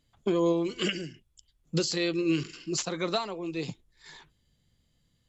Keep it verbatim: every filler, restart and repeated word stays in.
د سه سرګردان غوندي